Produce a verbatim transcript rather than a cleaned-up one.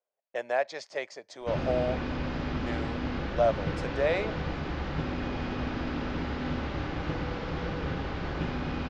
And that just takes it to a whole new level. Today,